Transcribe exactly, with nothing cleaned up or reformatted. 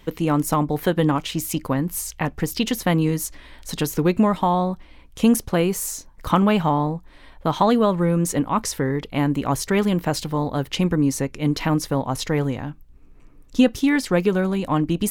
with the Ensemble Fibonacci sequence at prestigious venues such as the Wigmore Hall, King's Place, Conway Hall, the Hollywell Rooms in Oxford, and the Australian Festival of Chamber Music in Townsville, Australia. He appears regularly on B B